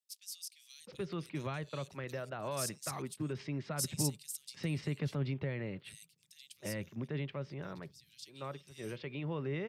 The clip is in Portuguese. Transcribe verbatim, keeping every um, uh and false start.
As pessoas que vai, troca uma ideia da hora e tal, e tudo assim, sabe? Tipo, sem ser questão de internet. É, que muita gente fala assim, ah, mas na hora que assim, eu já cheguei em rolê,